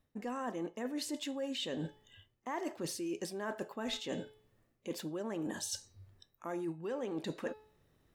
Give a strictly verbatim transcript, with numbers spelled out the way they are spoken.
God in every situation, adequacy is not the question. It's willingness. Are you willing to put